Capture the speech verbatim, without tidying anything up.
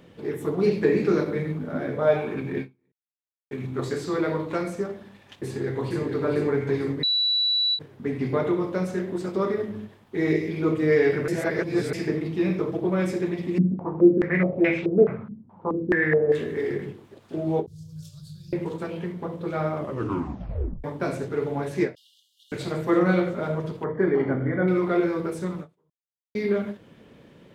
Eh, fue muy expedito también, además, el, el, el proceso de la constancia. Se acogieron un total de cuarenta y un mil veinticuatro constancias acusatorias, eh, lo que representa siete mil quinientos, un poco más de siete mil quinientos, menos que hace un mes. Entonces, eh, hubo importante en cuanto a la constancia, pero como decía, las personas fueron a, a nuestros cuarteles y también a los locales de votación,